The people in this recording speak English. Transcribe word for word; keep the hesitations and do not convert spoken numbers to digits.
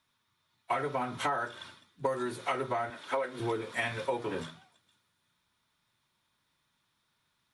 Audubon Park borders Audubon, Helenswood, and Oakland.